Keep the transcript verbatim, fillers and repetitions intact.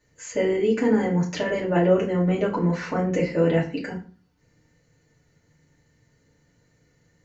se dedican a demostrar el valor de Homero como fuente geográfica.